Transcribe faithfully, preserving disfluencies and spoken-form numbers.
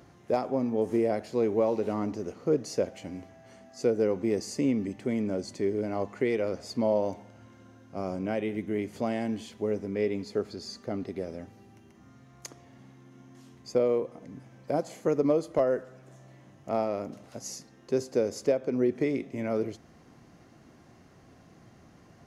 That one will be actually welded onto the hood section, so there will be a seam between those two, and I'll create a small uh, ninety degree flange where the mating surfaces come together. So that's for the most part uh, just a step and repeat. You know, there's